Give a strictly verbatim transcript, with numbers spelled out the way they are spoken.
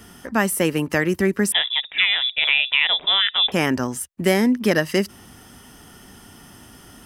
by saving thirty-three percent candles. Then get a fifty